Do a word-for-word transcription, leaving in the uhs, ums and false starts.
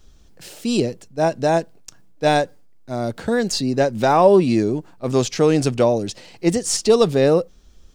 fiat, that that that uh, currency, that value of those trillions of dollars, is it still avail-